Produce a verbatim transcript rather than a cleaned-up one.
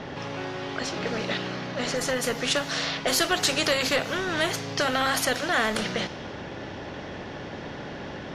Así que mira, ese es el cepillo. Es súper chiquito y dije, mmm, esto no va a hacer nada, ni